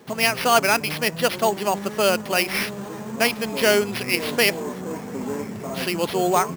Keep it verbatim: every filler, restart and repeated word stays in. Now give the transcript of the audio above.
On the outside, but Andy Smith just holds him off to third place. Nathan Jones is fifth. See what's all that